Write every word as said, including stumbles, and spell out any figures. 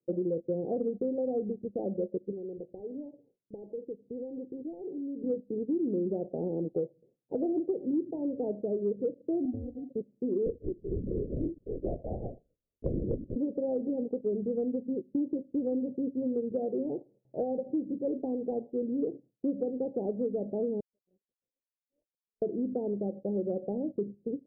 भी लेते हैं। और रिटेलर आईडी के साथ जैसे कि मैंने बताई है मात्र सिक्सटी वन रुपीज है और इमीडिएट फी भी मिल जाता है हमको। अगर हमको ई पैन कार्ड चाहिए थे तो सिक्सटी एट रुपीज हो जाता है। वोटर आई डी हमको twenty one rupees to fifty one rupees में मिल जा रही है और फिजिकल पैन कार्ड के लिए कूपन का चार्ज हो जाता है और ई पैन कार्ड का हो जाता है सिक्सटी